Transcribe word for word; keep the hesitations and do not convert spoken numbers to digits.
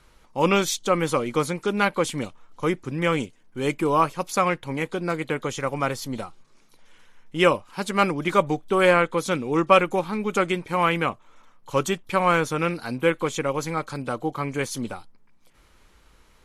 어느 시점에서 이것은 끝날 것이며 거의 분명히 외교와 협상을 통해 끝나게 될 것이라고 말했습니다. 이어 하지만 우리가 묵도해야 할 것은 올바르고 항구적인 평화이며 거짓 평화여서는 안 될 것이라고 생각한다고 강조했습니다.